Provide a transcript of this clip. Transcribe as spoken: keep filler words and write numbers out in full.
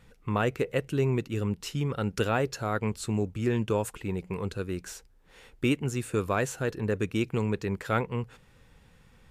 Maike Ettling mit ihrem Team an drei Tagen zu mobilen Dorfkliniken unterwegs. Beten Sie für Weisheit in der Begegnung mit den Kranken